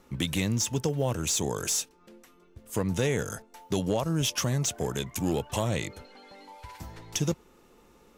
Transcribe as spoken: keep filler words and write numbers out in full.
begins with the water source. From there, the water is transported through a pipe to the